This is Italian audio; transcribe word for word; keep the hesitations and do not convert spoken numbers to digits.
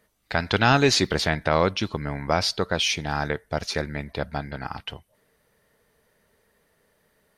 Cantonale si presenta oggi come un vasto cascinale parzialmente abbandonato.